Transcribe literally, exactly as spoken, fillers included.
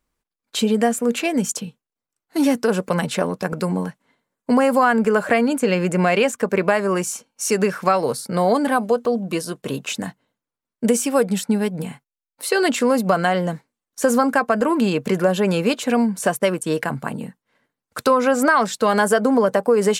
Череда случайностей? Я тоже поначалу так думала. У моего ангела-хранителя, видимо, резко прибавилось седых волос, но он работал безупречно. До сегодняшнего дня. Всё началось банально. Со звонка подруги и предложения вечером составить ей компанию. Кто же знал, что она задумала такой изощренный